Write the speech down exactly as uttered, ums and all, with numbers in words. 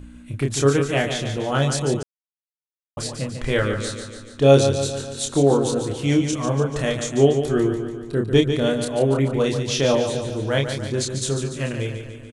In concerted action, the Lions hold in pairs. Dozens, scores of the huge armored tanks rolled through, their big guns already blazing shells into the ranks of the disconcerted enemy.